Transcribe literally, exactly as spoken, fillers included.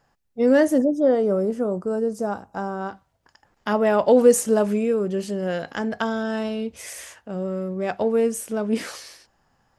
没关系，就是有一首歌就叫呃，I will always love you，就是 And I，呃，will always love you。